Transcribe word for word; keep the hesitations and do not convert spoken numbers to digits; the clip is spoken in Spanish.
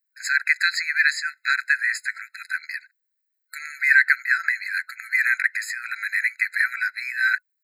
César, ¿qué tal si hubiera sido parte de este grupo también? ¿Cómo hubiera cambiado mi vida? ¿Cómo hubiera enriquecido la manera en que veo la vida